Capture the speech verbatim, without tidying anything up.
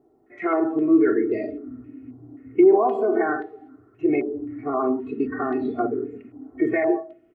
time to move every day. And you also have to make time to be kind to others, because that is